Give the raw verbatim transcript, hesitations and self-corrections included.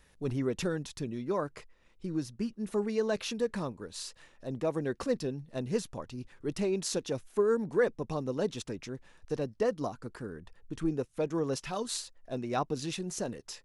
When he returned to New York, he was beaten for re-election to Congress, and Governor Clinton and his party retained such a firm grip upon the legislature that a deadlock occurred between the Federalist House and the opposition Senate.